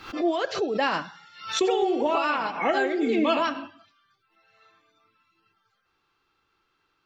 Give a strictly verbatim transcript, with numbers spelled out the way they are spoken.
国土的中华儿女吗？